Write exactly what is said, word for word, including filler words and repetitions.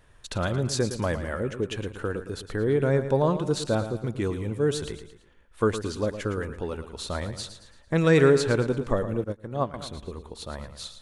time, and since my marriage, which had occurred at this period, I have belonged to the staff of McGill University, first as lecturer in political science, and later as head of the Department of Economics and Political Science.